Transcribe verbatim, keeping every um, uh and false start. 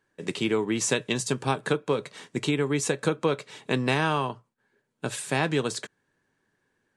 The Keto Reset Instant Pot Cookbook, the Keto Reset Cookbook, and now a fabulous